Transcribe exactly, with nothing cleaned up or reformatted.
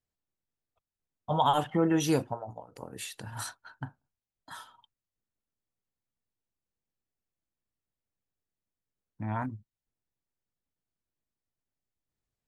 Ama arkeoloji yapamam orada işte. Yani